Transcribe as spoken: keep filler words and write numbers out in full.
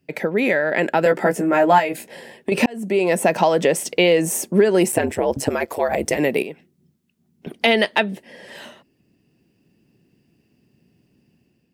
career and other parts of my life because being a psychologist is really central to my core identity. And I've